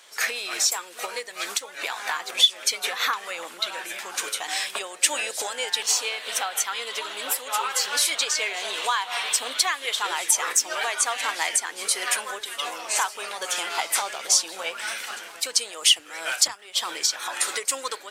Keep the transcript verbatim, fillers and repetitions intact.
可以向国内的民众表达，就是坚决捍卫我们这个领土主权，有助于国内的这些比较强硬的这个民族主义情绪这些人以外，从战略上来讲，从外交上来讲，您觉得中国这种大规模的填海造岛的行为究竟有什么战略上的一些好处？对中国的国